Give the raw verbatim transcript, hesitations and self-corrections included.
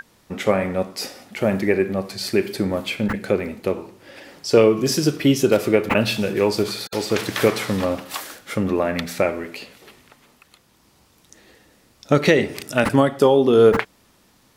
I'm trying not trying to get it not to slip too much when you're cutting it double. So this is a piece that I forgot to mention, that you also also have to cut from a, from the lining fabric. Okay, I've marked all the